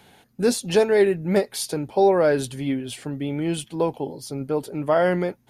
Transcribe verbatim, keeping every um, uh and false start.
This generated mixed and polarized views from bemused locals and built environment